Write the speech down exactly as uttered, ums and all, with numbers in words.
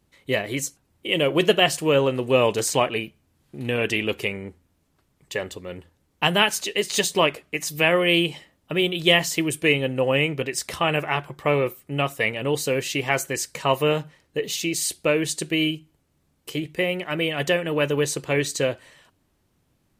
Yeah, he's, you know, with the best will in the world, a slightly nerdy-looking gentleman. And that's, it's just like, it's very... I mean, yes, he was being annoying, but it's kind of apropos of nothing. And also, she has this cover that she's supposed to be keeping. I mean, I don't know whether we're supposed to